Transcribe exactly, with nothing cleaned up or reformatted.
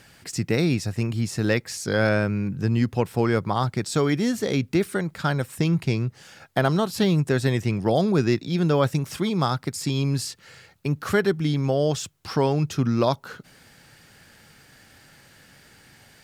sixty days, I think he selects um, the new portfolio of markets. So it is a different kind of thinking. And I'm not saying there's anything wrong with it, even though I think three market seems incredibly more prone to luck.